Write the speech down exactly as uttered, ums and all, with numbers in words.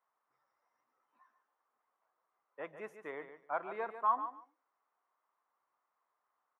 existed earlier from